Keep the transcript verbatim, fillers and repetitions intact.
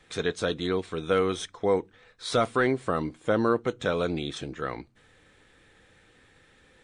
at its ideal for those, quote, suffering from femoropatellar knee syndrome.